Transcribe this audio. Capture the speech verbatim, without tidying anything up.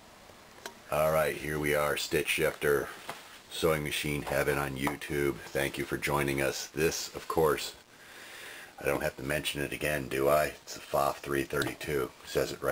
Alright, here we are, Stitch Shifter Sewing Machine Heaven on YouTube. Thank you for joining us. This, of course, I don't have to mention it again, do I? It's a F O F three thirty-two. It says it right